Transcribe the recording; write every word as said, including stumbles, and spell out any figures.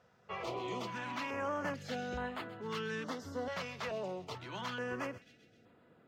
You hit me all the time, won't let me save you. You won't let me